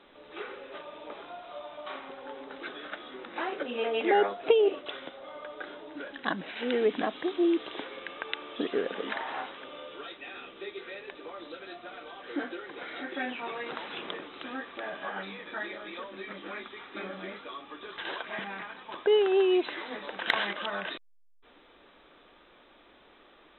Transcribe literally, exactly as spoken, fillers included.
Bye, see you later. My peeps. I'm here with my peeps. Right now, take advantage of our limited time offer during the Her friend Holly works at um, cardio and she's peace.